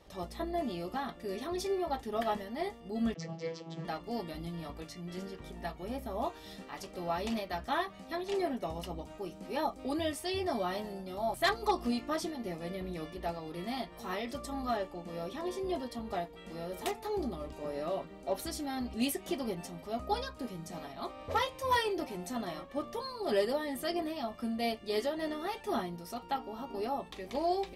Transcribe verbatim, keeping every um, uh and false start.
더 찾는 이유가 그 향신료가 들어가면은 몸을 증진시킨다고, 면역력을 증진시킨다고 해서 아직도 와인에다가 향신료를 넣어서 먹고 있고요. 오늘 쓰이는 와인은요, 싼 거 구입하시면 돼요. 왜냐면 여기다가 우리는 과일도 첨가할 거고요, 향신료도 첨가할 거고요, 설탕도 넣을 거예요. 없으시면 위스키도 괜찮고요, 꼬냑도 괜찮아요, 화이트 와인도 괜찮아요. 보통 레드 와인 쓰긴 해요. 근데 예전에는 화이트 와인도 썼다고 하고요. 그리고